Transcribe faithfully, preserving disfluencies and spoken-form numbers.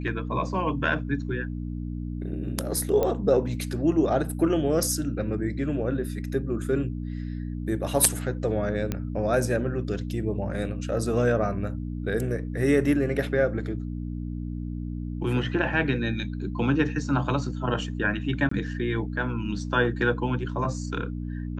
كده خلاص اقعد بقى في بيتكم يعني. مم، اصل هو بقوا بيكتبوا له، عارف كل ممثل لما بيجي له مؤلف يكتب له الفيلم بيبقى حاصره في حتة معينة، او عايز يعمل له تركيبة معينة مش عايز يغير عنها، لان هي دي اللي نجح بيها قبل كده. والمشكله حاجه ان إن الكوميديا تحس انها خلاص اتهرشت، يعني في كام افيه وكام ستايل كده كوميدي خلاص